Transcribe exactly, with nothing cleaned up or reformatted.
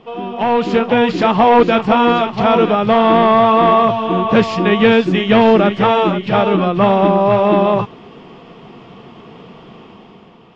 عاشق شهادتم کربلا، تشنه زیارتم کربلا.